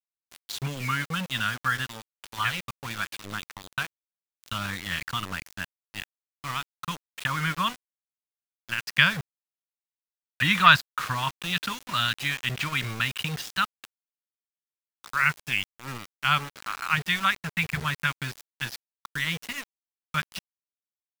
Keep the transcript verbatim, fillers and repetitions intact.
small movement, you know, very little play before you actually make contact. So yeah, it kind of makes sense. Yeah. All right, cool. Shall we move on? Let's go. Are you guys crafty at all? Uh, do you enjoy making stuff? Crafty. Mm. Um, I do like to think of myself as, as creative, but